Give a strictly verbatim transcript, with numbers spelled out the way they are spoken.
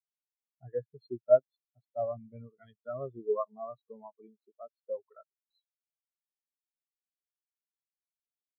Aquestes ciutats estaven ben organitzades i governades com a principats teocràtics.